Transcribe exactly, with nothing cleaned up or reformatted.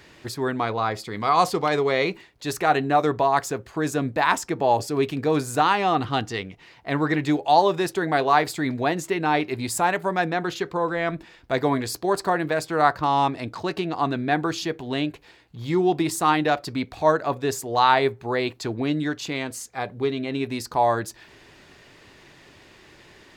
who are in my live stream. I also, by the way, just got another box of Prizm basketball so we can go Zion hunting. And we're going to do all of this during my live stream Wednesday night. If you sign up for my membership program by going to sports card investor dot com and clicking on the membership link, you will be signed up to be part of this live break to win your chance at winning any of these cards.